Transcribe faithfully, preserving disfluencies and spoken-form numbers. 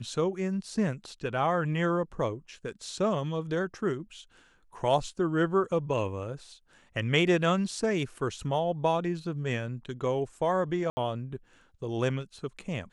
so incensed at our near approach that some of their troops crossed the river above us and made it unsafe for small bodies of men to go far beyond the limits of camp.